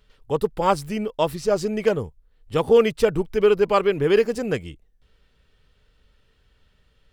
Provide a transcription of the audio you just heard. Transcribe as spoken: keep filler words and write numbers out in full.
গত পাঁচ দিন অফিসে আসেননি কেন? যখন ইচ্ছা ঢুকতে বেরোতে পারবেন ভেবে রেখেছেন নাকি?